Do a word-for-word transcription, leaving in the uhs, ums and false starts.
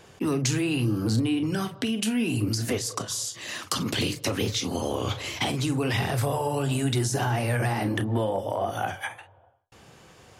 Your dreams need not be dreams, Viscus. Complete the ritual, and you will have all you desire and more.